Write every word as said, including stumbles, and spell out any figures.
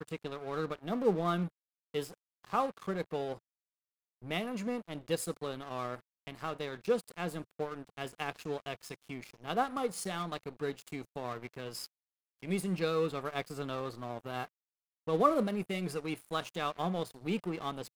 particular order, but number one is how critical management and discipline are, and how they are just as important as actual execution. Now, that might sound like a bridge too far, because Jimmy's and Joe's over X's and O's and all of that. But one of the many things that we've fleshed out almost weekly on this